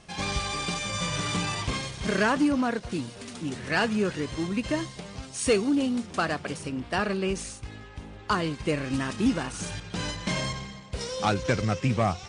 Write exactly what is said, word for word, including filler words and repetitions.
Radio Martí y Radio República se unen para presentarles Alternativas. Alternativa